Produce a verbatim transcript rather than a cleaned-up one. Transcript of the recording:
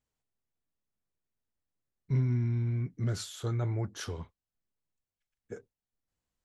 Mm, me suena mucho. Eh,